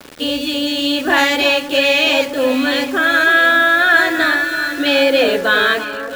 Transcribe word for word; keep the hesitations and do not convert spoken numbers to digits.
जी भर के तुम खाना मेरे बाकी